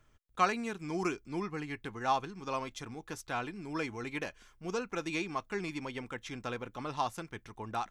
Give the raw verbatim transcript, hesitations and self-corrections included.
கலைஞர் நூறு நூல் வெளியீட்டு விழாவில் முதலமைச்சர் மு க ஸ்டாலின் நூலை வெளியிட முதல் பிரதியை மக்கள் நீதி மய்யம் கட்சியின் தலைவர் கமல்ஹாசன் பெற்றுக் கொண்டார்.